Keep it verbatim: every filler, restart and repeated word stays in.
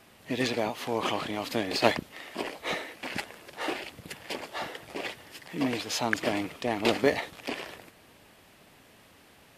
It is about four o'clock in the afternoon, so it means the sun's going down a little bit.